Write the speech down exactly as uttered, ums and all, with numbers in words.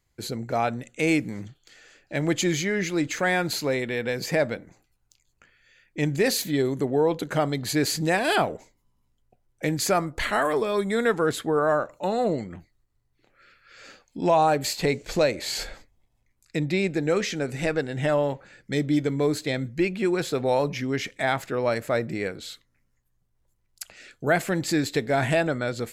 God in Eden, and which is usually translated as heaven. In this view, the world to come exists now in some parallel universe where our own lives take place. Indeed, the notion of heaven and hell may be the most ambiguous of all Jewish afterlife ideas. References to Gehenna as a